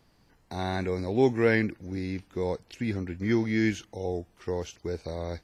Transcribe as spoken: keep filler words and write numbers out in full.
and on the low ground we've got three hundred muleyus all crossed with a